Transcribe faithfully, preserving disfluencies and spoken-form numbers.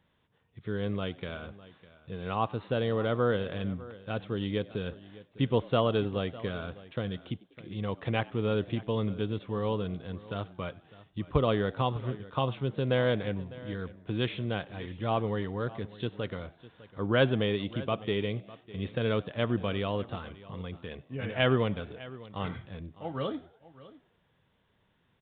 If you're in like a, in an office setting or whatever, and that's where you get to, people sell it as like uh, trying to keep, you know, connect with other people in the business world and, and stuff, but you put all your accomplishments in there and, and your position at, at your job and where you work. It's just like a, a resume that you keep updating, and you send it out to everybody all the time on LinkedIn. Yeah, and yeah. everyone does it. On and oh, really?